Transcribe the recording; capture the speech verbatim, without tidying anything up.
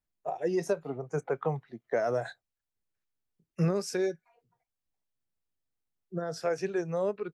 Ay, esa pregunta está complicada. No sé, las fáciles no, porque